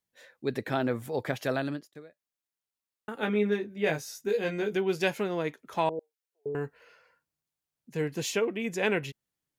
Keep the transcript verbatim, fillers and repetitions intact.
with the kind of orchestral elements to it. I mean, the, yes, the, and the, there was definitely like a call for there. The show needs energy.